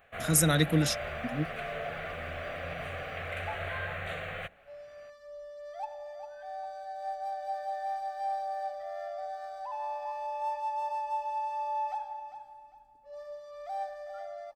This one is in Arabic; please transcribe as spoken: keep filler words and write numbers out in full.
تخزن عليه كل شيء.